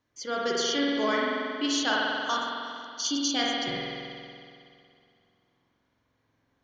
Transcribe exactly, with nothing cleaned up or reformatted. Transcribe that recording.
Shropshire-born Bishop of Chichester.